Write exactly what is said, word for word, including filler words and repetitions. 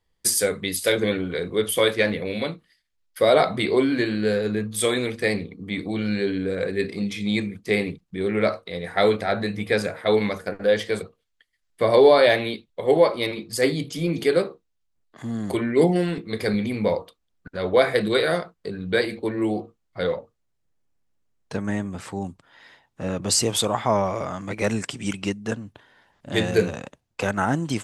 لسه بيستخدم ال- الويب سايت يعني عموما. فلا بيقول لل- للديزاينر تاني، بيقول لل- للانجينير تاني، بيقول له لا يعني حاول تعدل دي كذا، حاول ما تخليهاش كذا. فهو يعني هو يعني زي تيم كده، مم. كلهم مكملين بعض. لو واحد وقع الباقي كله هيقع. تمام، مفهوم. آه، بس هي بصراحة مجال كبير جدا. جدا. آه، كان عندي